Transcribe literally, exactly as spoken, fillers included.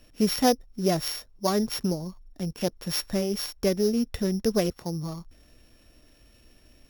He said yes once more and kept his face steadily turned away from her.